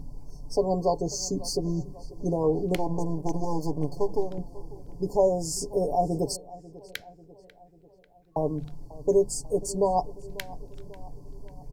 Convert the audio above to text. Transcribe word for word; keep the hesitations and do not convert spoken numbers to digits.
Sometimes I'll just shoot some, you know, little mini videos of me cooking, because it, I think it's, um, but it's, it's not,